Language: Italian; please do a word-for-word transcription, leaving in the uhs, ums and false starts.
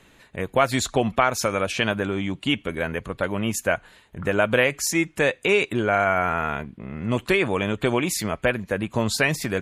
eh, quasi scomparsa dalla scena dello U K I P, grande protagonista della Brexit, e la notevole, notevolissima perdita di consensi del